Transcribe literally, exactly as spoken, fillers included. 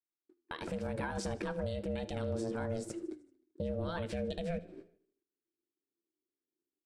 I think regardless of the cover, you can make it almost as hard as you want. If you're, if you're